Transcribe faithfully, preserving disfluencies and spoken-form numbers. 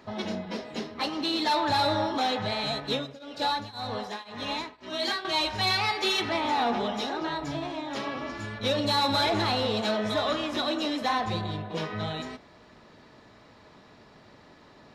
Anh đi lâu lâu mới về, yêu thương cho nhau dài nhé. Mười lăm ngày phép đi về, buồn nhớ mang theo. Yêu nhau mới hay hờn dỗi, dỗi như gia vị cuộc đời.